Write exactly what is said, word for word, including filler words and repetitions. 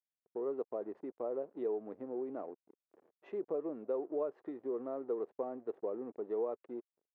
خوړل د پالیسۍ په اړه یوه مهمه وینا وکړي. شي پرون د وال سټریټ ژورنال د ورځپاڼې د سوالونو په جواب کې